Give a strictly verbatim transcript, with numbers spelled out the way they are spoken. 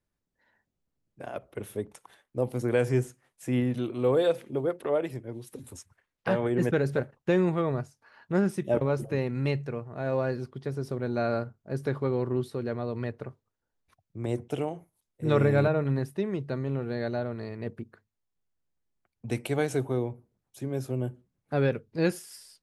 Ah, perfecto. No, pues gracias. Si lo voy a, lo voy a probar y si me gusta, pues ya Ah, voy a irme. espera, espera. Tengo un juego más. No sé si Ya, probaste Metro ah, o escuchaste sobre la, este juego ruso llamado Metro. Metro. Lo eh, regalaron en Steam y también lo regalaron en Epic. ¿De qué va ese juego? Sí me suena. A ver, es